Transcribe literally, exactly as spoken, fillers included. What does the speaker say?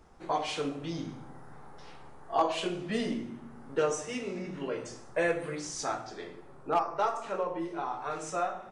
Option B. Option B. Does he leave late every Saturday? Now that cannot be our answer.